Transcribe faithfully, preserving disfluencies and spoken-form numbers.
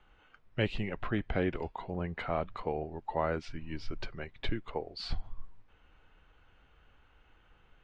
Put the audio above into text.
Making a prepaid or calling card call requires the user to make two calls.